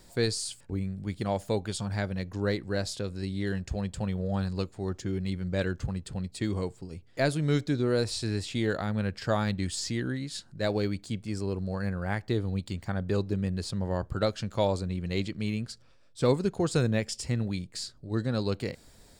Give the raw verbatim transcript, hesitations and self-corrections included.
office. We, we can all focus on having a great rest of the year in twenty twenty-one and look forward to an even better twenty twenty-two, hopefully. As we move through the rest of this year, I'm going to try and do series. That way we keep these a little more interactive and we can kind of build them into some of our production calls and even agent meetings. So over the course of the next ten weeks, we're going to look at